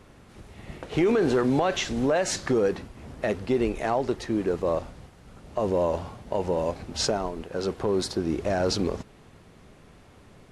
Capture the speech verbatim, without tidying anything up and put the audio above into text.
Humans are much less good at getting altitude of a, of a, of a sound as opposed to the azimuth.